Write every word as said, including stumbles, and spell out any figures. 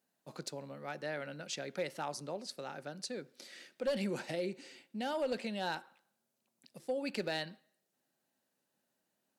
soccer tournament right there in a nutshell. You pay one thousand dollars for that event too. But anyway, now we're looking at a four-week event